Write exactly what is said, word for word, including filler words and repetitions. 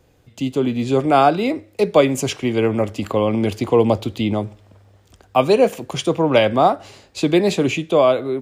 titoli di giornali e poi inizio a scrivere un articolo, il mio articolo mattutino. Avere questo problema, sebbene sia riuscito a